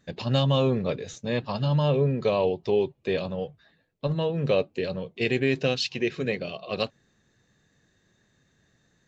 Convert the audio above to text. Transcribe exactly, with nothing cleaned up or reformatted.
パナマ運河ですね。パナマ運河を通って、あの、パナマ運河ってあのエレベーター式で船が上がっ